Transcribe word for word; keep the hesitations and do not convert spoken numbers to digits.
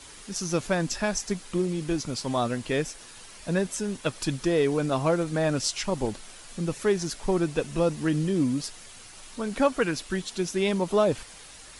This is a fantastic, gloomy business, O modern case, an incident of today when the heart of man is troubled, when the phrase is quoted that blood renews, when comfort is preached as the aim of life.